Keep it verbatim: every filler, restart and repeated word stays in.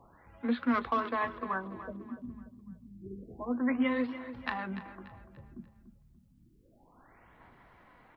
I'm just going to apologise for wearing all the videos. Um,